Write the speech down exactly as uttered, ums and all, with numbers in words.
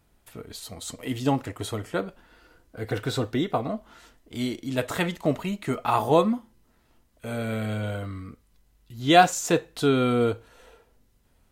sont, sont évidentes, quel que soit le club, euh, quel que soit le pays, pardon. Et il a très vite compris qu'à Rome, il euh, y a cette... Euh,